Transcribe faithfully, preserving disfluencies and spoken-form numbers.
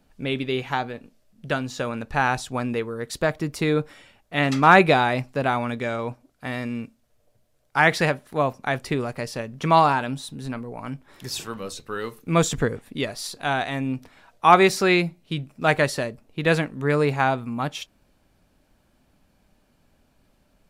maybe they haven't done so in the past when they were expected to. And my guy that I want to go, and I actually have, well, I have two, like I said. Jamal Adams is number one. This is for most approved? Most approved, yes. Uh, and obviously, he, like I said, he doesn't really have much.